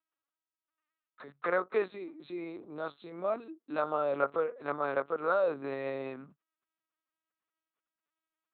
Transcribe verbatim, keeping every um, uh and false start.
Que creo que si, si no estoy mal, la madera, per- la madera perla es de,